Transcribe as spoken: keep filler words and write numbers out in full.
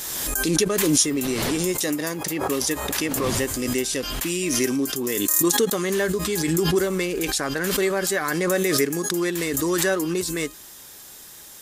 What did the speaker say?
इनके बाद उनसे मिलिए। ये है चंद्रयान थ्री प्रोजेक्ट के प्रोजेक्ट निदेशक पी वीरमुथुवेल। दोस्तों, तमिलनाडु के विल्लुपुरम में एक साधारण परिवार से आने वाले वीरमुथुवेल ने दो हज़ार उन्नीस में